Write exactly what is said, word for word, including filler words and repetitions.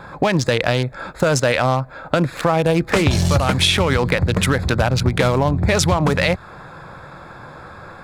Wednesday A, Thursday R, and Friday P. But I'm sure you'll get the drift of that as we go along. Here's one with A.